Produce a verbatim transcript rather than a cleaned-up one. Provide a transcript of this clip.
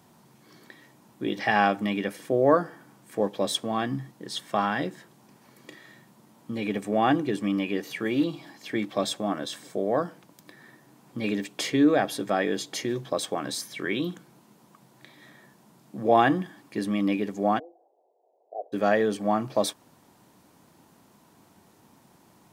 we'd have negative four. four plus one is five. Negative one gives me negative three. three plus one is four. Negative two, absolute value is two, plus one is three. one gives me a negative one. The value is one plus